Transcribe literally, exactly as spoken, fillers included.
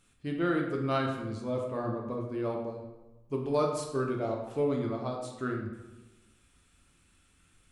He buried the knife in his left arm above the elbow. The blood spurted out, flowing in a hot stream.